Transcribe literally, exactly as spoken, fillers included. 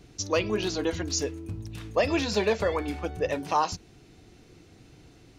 languages are different. Languages are different when you put the emphasis.